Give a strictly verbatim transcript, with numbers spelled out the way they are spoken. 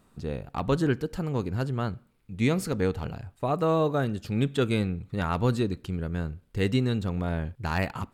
이제 아버지를 뜻하는 거긴 하지만 뉘앙스가 매우 달라요. father가 이제 중립적인 그냥 아버지의 느낌이라면 daddy는 정말 나의